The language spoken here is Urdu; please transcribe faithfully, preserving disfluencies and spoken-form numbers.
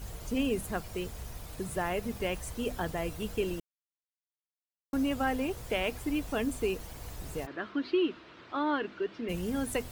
مجھے اس ہفتے زائد ٹیکس کی ادائیگی کے لیے ہونے والے ٹیکس ری فنڈ سے زیادہ خوشی اور کچھ نہیں ہو سکتی۔